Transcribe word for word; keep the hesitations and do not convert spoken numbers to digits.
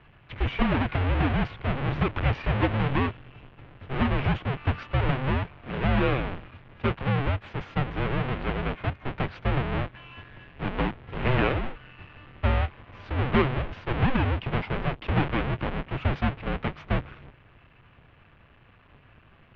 Спасибо, это не есть, vous appréciez votre idée. Vous allez juste me texter le nom, Riel. quatre huit six sept zéro neuf zéro neuf huit, faut texter le nom. Et donc, Riel. Si vous donnez, c'est Mélanie qui va choisir qui est venu parmi tous ceux qui vont texter.